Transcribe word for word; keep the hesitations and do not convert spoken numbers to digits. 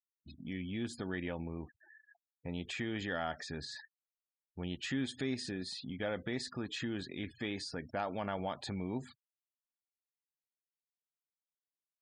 you use the radial move and you choose your axis. When you choose faces, you got to basically choose a face like that one I want to move.